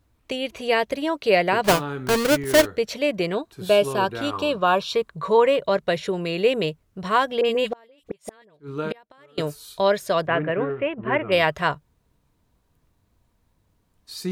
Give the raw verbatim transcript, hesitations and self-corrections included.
तीर्थयात्रियों के अलावा, अमृतसर पिछले दिनों बैसाखी के वार्षिक घोड़े और पशु मेले में भाग लेने वाले किसानों, व्यापारियों और सौदागरों से भर गया था।